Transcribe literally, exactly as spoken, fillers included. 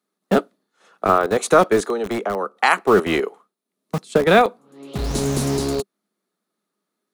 Yep. Uh, next up is going to be our app review. Let's check it out.